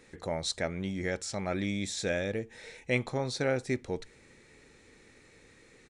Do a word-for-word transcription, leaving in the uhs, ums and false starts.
amerikanska nyhetsanalyser, en konservativ podcast